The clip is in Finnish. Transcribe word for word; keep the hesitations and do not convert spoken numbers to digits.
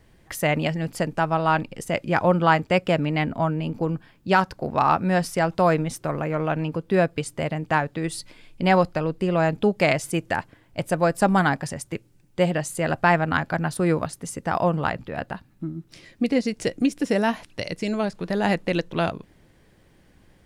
ja nyt sen tavallaan se, ja online-tekeminen on niin kuin jatkuvaa myös siellä toimistolla, jolla niin kuin työpisteiden täytyisi ja neuvottelutilojen tukea sitä, että sä voit samanaikaisesti tehdä siellä päivän aikana sujuvasti sitä online-työtä. Hmm. Miten sit se, mistä se lähtee? Et siinä vaiheessa, kun te lähdet, teille tulee